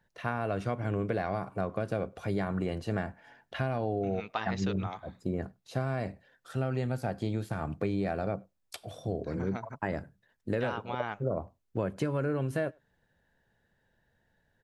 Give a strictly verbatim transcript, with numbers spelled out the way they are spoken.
ถ้าเราชอบทางนู้นไปแล้วอะเราก็จะแบบพยายามเรียนใช่ไหมถ้าเราอืมไปพยายามเรียนภาให้สุดเนาะ ษาจีนอะใช่คือเราเรียนภาษาจีนอยู่สามปีอะแล้วแบบโอ้โหมันไม่ได้ อะแล้วแบบยากมาก เหรอบอกเจ้าวันรุ่งแซ่